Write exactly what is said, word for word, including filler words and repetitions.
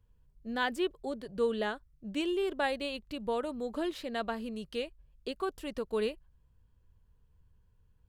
নাজিব উদ দৌলা দিল্লির বাইরে একটি বড় মুঘল সেনাবাহিনীকে একত্রিত করে